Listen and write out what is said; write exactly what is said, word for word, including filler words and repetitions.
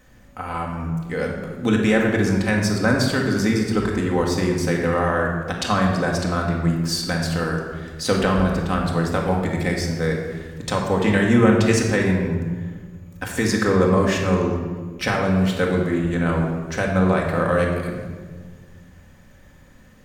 Um, will it be every bit as intense as Leinster? Because it's easy to look at the U R C and say there are at times less demanding weeks. Leinster so dominant at times, whereas that won't be the case in the, the top fourteen. Are you anticipating a physical, emotional challenge that will be, you know, treadmill-like, or, or